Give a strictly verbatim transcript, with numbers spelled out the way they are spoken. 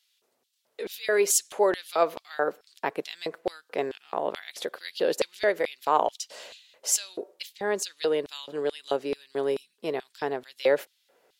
very supportive of our academic work and all of our extracurriculars. They were very, very involved. So if parents are really involved and really love you and really, you know, kind of are there